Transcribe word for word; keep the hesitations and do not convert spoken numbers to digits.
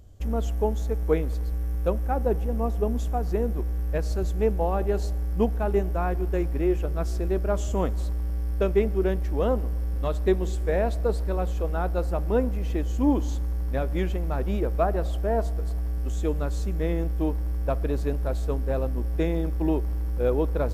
últimas consequências. Então, cada dia nós vamos fazendo essas memórias no calendário da igreja, nas celebrações. Também durante o ano, nós temos festas relacionadas à mãe de Jesus, né, a Virgem Maria, várias festas do seu nascimento, da apresentação dela no templo, eh, outras